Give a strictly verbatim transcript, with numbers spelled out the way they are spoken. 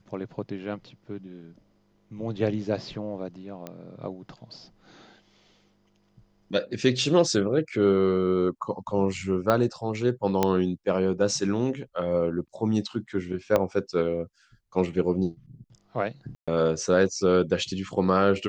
pour les protéger un petit peu de mondialisation, on va dire, euh, à outrance. Bah, effectivement, c'est vrai que quand, quand je vais à l'étranger pendant une période assez longue, euh, le premier truc que je vais faire, en fait, euh, quand je vais revenir, Ouais, euh, ça va être euh, d'acheter du fromage,